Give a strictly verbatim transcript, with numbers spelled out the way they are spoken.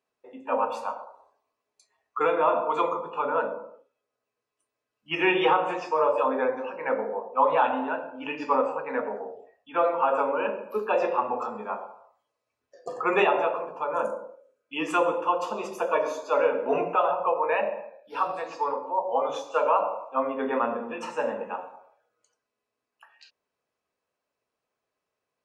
있다고 합시다. 그러면 오 점 구부터는 일을 이 함수에 집어넣어서 영이 되는지 확인해보고 영이 아니면 이를 집어넣어서 확인해보고 이런 과정을 끝까지 반복합니다. 그런데 양자 컴퓨터는 일서부터 천이십사까지 숫자를 몽땅 한꺼번에 이 함수에 집어넣고 어느 숫자가 영이 되게 만드는지를 찾아냅니다.